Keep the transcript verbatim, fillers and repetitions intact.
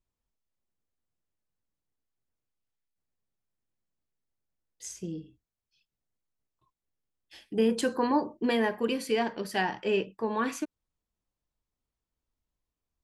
Sí. De hecho, ¿cómo me da curiosidad? O sea, eh, ¿cómo hace